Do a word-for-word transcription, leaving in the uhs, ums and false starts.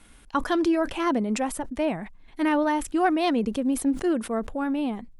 I'll come to your cabin and dress up there, and I will ask your mammy to give me some food for a poor man.